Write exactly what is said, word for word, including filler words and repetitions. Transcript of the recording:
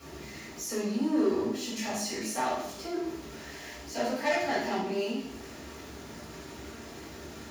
So you should trust yourself too. So if a credit card company